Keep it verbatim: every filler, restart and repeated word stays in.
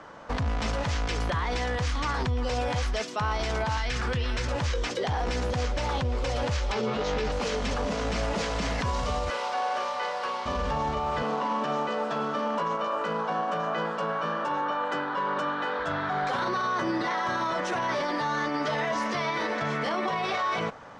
Desire is hunger, is the fire I breathe. Love is the banquet on which we